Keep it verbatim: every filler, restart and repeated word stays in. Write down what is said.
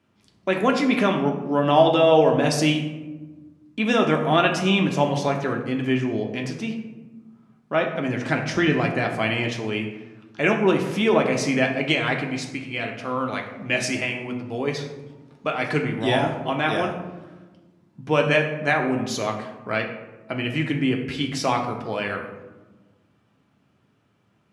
like once you become Ronaldo or Messi, even though they're on a team, it's almost like they're an individual entity, right? I mean, they're kind of treated like that financially. I don't really feel like I see that. Again, I could be speaking out of turn, like Messi hanging with the boys, but I could be wrong yeah, on that yeah. one. But that, that wouldn't suck, right? I mean, if you could be a peak soccer player